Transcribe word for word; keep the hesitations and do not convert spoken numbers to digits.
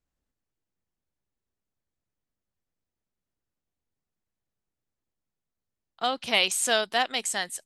Okay, so that makes sense.